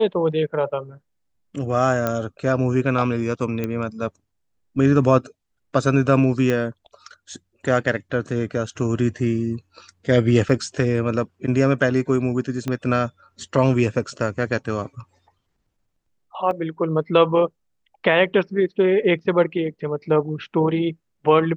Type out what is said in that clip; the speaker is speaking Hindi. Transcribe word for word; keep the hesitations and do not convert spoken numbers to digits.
ये तो वो देख रहा था मैं। वाह यार, क्या मूवी का नाम ले दिया तुमने भी। मतलब मेरी तो बहुत पसंदीदा मूवी है। क्या कैरेक्टर थे, क्या स्टोरी थी, क्या वीएफएक्स थे। मतलब इंडिया में पहली कोई मूवी थी जिसमें इतना स्ट्रांग वीएफएक्स था। क्या कहते हो आप? हाँ बिल्कुल, मतलब कैरेक्टर्स भी इसके एक से बढ़ के एक थे। मतलब स्टोरी, वर्ल्ड